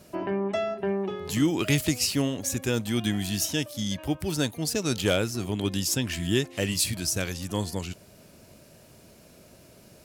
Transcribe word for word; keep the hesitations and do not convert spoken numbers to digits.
Duo Réflexion, c'est un duo de musiciens qui propose un concert de jazz vendredi cinq juillet à l'issue de sa résidence d'enregistrement.